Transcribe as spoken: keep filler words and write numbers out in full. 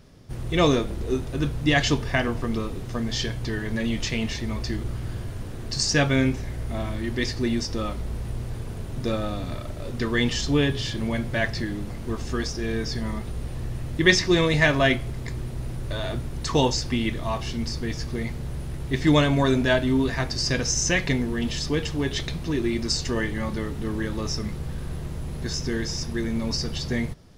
you know, the, the the actual pattern from the from the shifter, and then you change, you know, to to seventh. Uh, you basically use the the the range switch and went back to where first is. You know, you basically only had like uh, twelve speed options basically. If you wanted more than that, you would have to set a second range switch, which completely destroyed, you know, the the realism, because there's really no such thing.